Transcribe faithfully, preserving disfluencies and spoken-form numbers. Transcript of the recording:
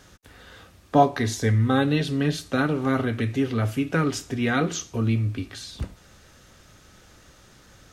Poques setmanes més tard va repetir la fita als Trials Olímpics.